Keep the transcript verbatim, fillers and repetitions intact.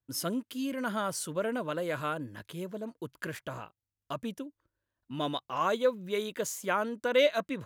सङ्कीर्णः सुवर्णवलयः न केवलं उत्कृष्टः, अपि तु मम आयव्ययिकस्यान्तरे अपि भवति।